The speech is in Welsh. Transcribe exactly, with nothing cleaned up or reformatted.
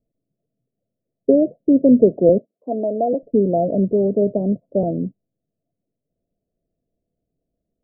Beth sydd yn digwydd pan mae moleciwlau yn dod o dan straen?